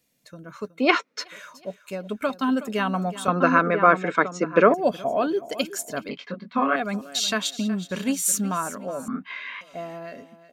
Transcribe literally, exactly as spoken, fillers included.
etthundrasjuttioett. Och då pratar han lite grann om också om det här med varför det faktiskt är bra att ha lite extra vikt. Och det talar även Kerstin Brismar om. Eh,